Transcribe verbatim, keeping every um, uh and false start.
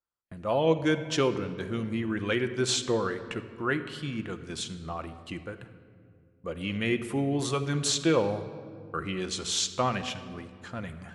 And all good children to whom he related this story took great heed of this naughty Cupid. But he made fools of them still, for he is astonishingly cunning.